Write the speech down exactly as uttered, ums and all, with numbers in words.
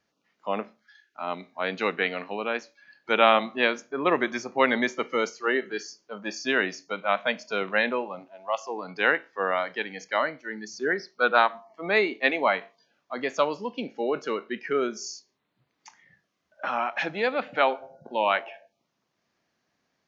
kind of. Um, I enjoy being on holidays. But um, yeah, it was a little bit disappointing to miss the first three of this of this series. But uh, thanks to Randall and, and Russell and Derek for uh, getting us going during this series. But um, for me, anyway, I guess I was looking forward to it because uh, have you ever felt like